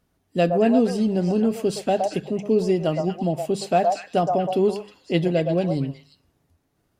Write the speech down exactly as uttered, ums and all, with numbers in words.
La guanosine monophosphate est composée d'un groupement phosphate, d'un pentose et de la guanine.